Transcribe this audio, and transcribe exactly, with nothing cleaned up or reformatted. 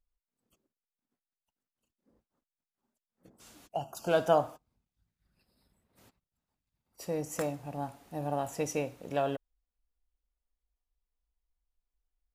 Explotó. Sí, sí, es verdad, es verdad, sí, sí. Lo,